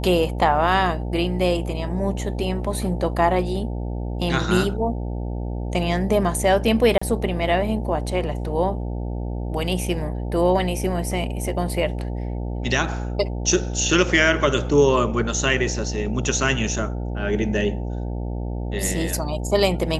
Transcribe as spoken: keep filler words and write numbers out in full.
que estaba Green Day, tenía mucho tiempo sin tocar allí en Ajá. vivo, tenían demasiado tiempo y era su primera vez en Coachella, estuvo buenísimo, estuvo buenísimo ese, ese concierto. Mirá, yo, yo lo fui a ver cuando estuvo en Buenos Aires hace muchos años ya, a Green Day. Eh, sí, son excelentes, me